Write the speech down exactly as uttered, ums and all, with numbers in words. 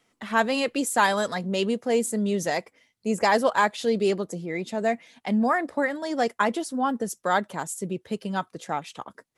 having it be silent, like maybe play some music. These guys will actually be able to hear each other. And more importantly, like, I just want this broadcast to be picking up the trash talk.